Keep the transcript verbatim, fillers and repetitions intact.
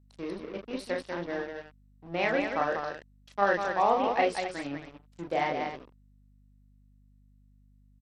Two, if you search under Mary Cart, charge all the ice cream to Daddy.